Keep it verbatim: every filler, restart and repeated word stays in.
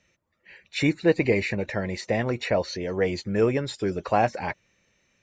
Chief Litigation Attorney Stanley Chelsey erased millions through the class action.